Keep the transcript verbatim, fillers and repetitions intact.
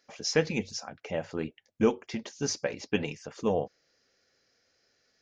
After setting it aside carefully, looked into the space beneath the floor.